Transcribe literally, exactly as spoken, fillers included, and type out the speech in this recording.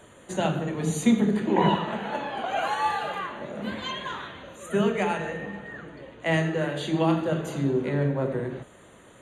stuff, and it was super cool. Still got it. And uh, she walked up to Aaron Webber.